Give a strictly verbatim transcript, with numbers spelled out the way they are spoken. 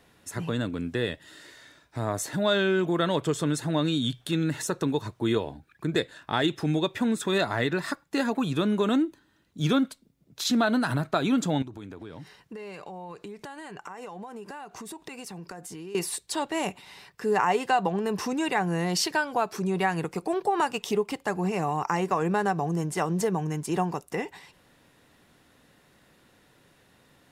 사건이 네. 난 건데 아, 생활고라는 어쩔 수 없는 상황이 있기는 했었던 것 같고요. 근데 아이 부모가 평소에 아이를 학대하고 이런 거는 이런 치만은 않았다. 이런 정황도 보인다고요? 네, 어, 일단은 아이 어머니가 구속되기 전까지 수첩에 그 아이가 먹는 분유량을 시간과 분유량 이렇게 꼼꼼하게 기록했다고 해요. 아이가 얼마나 먹는지, 언제 먹는지 이런 것들.